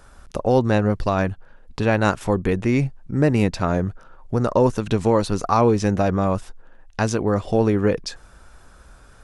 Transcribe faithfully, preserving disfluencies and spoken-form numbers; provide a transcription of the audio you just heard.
The old man replied, Did I not forbid thee? Many a time, when the oath of divorce was always in thy mouth, as it were holy writ.